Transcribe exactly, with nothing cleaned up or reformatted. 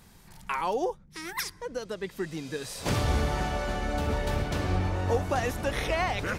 Auw, dat heb ik verdiend dus. Opa is te gek!